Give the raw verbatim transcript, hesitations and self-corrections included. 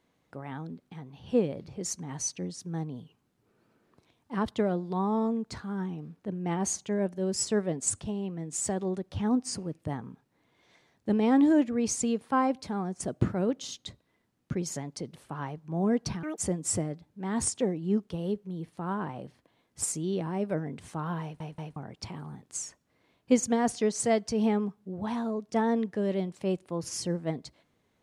ground and hid his master's money. After a long time, the master of those servants came and settled accounts with them. The man who had received five talents approached, presented five more talents, and said, "Master, you gave me five. See, I've earned five more talents." His master said to him, "Well done, good and faithful servant.